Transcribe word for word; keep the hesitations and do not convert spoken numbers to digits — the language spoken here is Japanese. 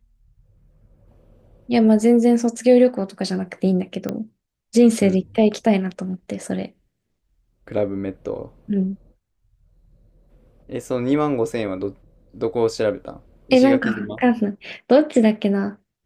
いや、まあ全然卒業旅行とかじゃなくていいんだけど、人生で一うん。回行きたいなと思って、それ。クラブメット。うん。え、そのにまんごせん円はど、どこを調べたん？え、石なんかわ垣島？かんない。どっちだっけな。